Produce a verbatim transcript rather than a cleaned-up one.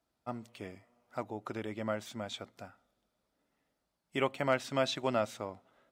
함께 하고 그들에게 말씀하셨다. 이렇게 말씀하시고 나서